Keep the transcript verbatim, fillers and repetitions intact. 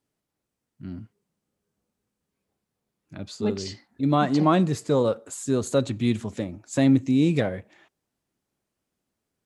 Mm. Absolutely. Which, your mind, your mind is still a, still such a beautiful thing. Same with the ego.